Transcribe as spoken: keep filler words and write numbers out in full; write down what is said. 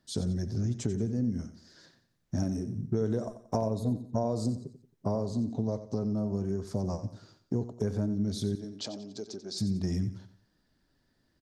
Sosyal medyada hiç öyle demiyor. Yani böyle ağzın ağzın ağzın kulaklarına varıyor falan. Yok efendime söyleyeyim Çamlıca Tepesi'ndeyim.